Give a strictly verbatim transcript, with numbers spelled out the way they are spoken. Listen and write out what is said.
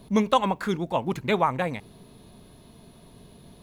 มึงต้องเอามาคืนกูก่อนกูถึงได้วางได้ไง